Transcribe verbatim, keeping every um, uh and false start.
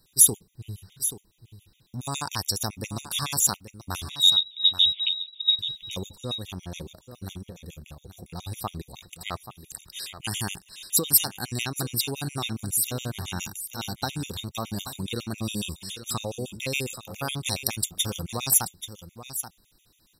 ที่สุดที่สุดว่าอาจจะจำเป็นต้องฆ่าสัตว์มาฆ่าสัตว์มาแต่ว่าเพื่อไปทำอะไรนั้นเดี๋ยวเดี๋ยวเดี๋ยวผมเล่าให้ฟังดีกว่าครับฟังดีกว่านะฮะส่วนสัตว์อันนี้มันชื่อว่านอนมอนสเตอร์นะฮะตั้งอยู่ทางตอนเหนือของเยอรมนีเขาได้ร่างแผนการฉุกเฉินว่าสัตว์เฉินว่าสัตว์